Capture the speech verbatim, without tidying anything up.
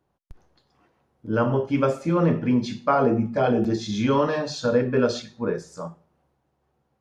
La motivazione principale di tale decisione sarebbe la sicurezza.